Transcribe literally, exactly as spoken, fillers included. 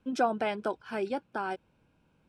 冠狀病毒係一大